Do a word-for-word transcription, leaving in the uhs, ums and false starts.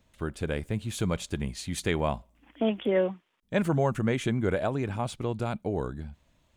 for today. Thank you so much, Denise. You stay well. Thank you. And for more information, go to elliott hospital dot org.